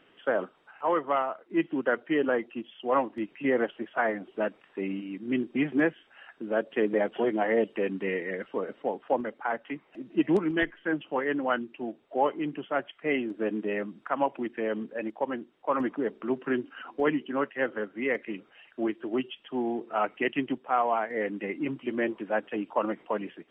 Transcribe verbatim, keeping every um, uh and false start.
itself. However, it would appear like it's one of the clearest signs that they mean business, that uh, they are going ahead and uh, for, for, form a party. It, it wouldn't make sense for anyone to go into such pains and um, come up with um, an economic, economic blueprint when you do not have a vehicle with which to uh, get into power and uh, implement that uh, economic policy.